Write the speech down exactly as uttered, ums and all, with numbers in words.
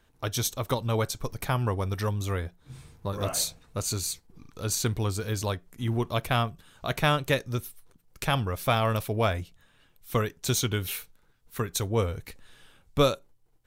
I just I've got nowhere to put the camera when the drums are here. Like right. that's that's as as simple as it is. Like you would, I can't I can't get the th- camera far enough away for it to sort of for it to work. But